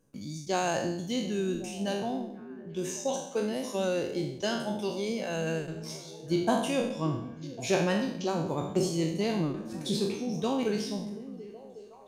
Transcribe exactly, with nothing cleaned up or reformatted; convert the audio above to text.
Il y a l'idée de finalement, de pouvoir connaître, heu et d'inventorier, heu, des peintures germaniques, là, on pourra préciser le terme, qui se trouvent dans les collections